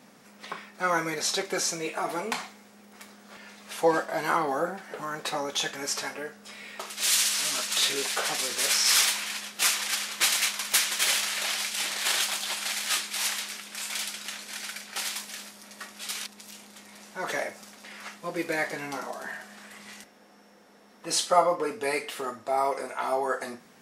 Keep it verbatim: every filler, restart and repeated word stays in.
Now I'm going to stick this in the oven for an hour, or until the chicken is tender. I want to cover this. Okay, we'll be back in an hour. This probably baked for about an hour and